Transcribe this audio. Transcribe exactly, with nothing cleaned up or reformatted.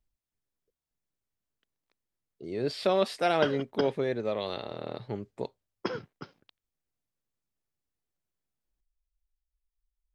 優勝したら人口増えるだろうな、ほんと。